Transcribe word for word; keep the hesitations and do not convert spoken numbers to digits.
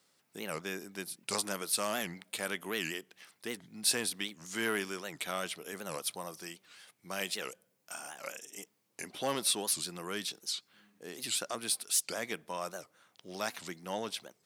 you know, it doesn't have its own category. It, there seems to be very little encouragement, even though it's one of the major uh, employment sources in the regions. It just, I'm just staggered by the lack of acknowledgement.